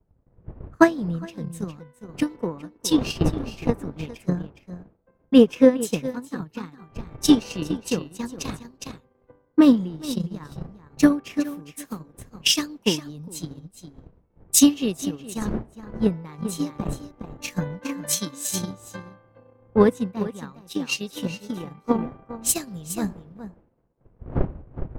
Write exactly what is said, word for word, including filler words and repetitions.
欢迎您乘坐中国巨石列车组列车，列车前方到站巨石九江站，魅力宣扬，舟车浮凑，商贾云集。今日九江引南接北，承东气息。我谨代表巨石全体员工向您问。